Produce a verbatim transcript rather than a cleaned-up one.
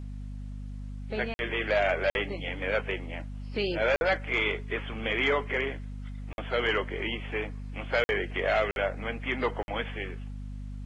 Peña... la, la etnia, sí. Me da Peña. Sí. La verdad que es un mediocre, no sabe lo que dice, no sabe de qué habla, no entiendo cómo es